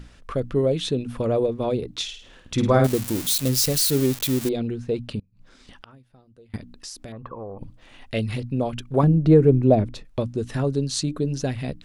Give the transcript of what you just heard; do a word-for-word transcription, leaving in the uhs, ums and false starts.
Preparation for our voyage. To buy the boots necessary to the undertaking, I found they had spent all, and had not one dirham left of the thousand sequins I had